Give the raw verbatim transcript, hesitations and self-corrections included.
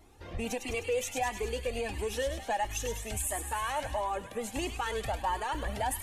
BJP ने पेश किया दिल्ली के लिए विजन, करप्शन फ्री सरकार और बिजली पानी का वादा, महिला